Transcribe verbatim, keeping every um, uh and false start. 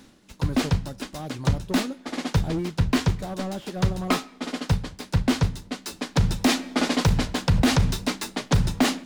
começou a participar de maratona, aí ficava lá, chegava na maratona.